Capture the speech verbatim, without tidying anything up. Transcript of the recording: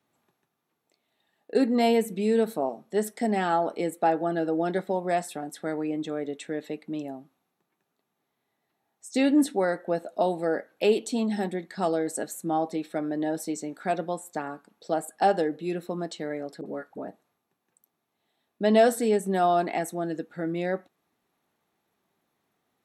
Udine is beautiful. This canal is by one of the wonderful restaurants where we enjoyed a terrific meal. Students work with over eighteen hundred colors of Smalti from Manosi's incredible stock, plus other beautiful material to work with. Manosi is known as one of the premier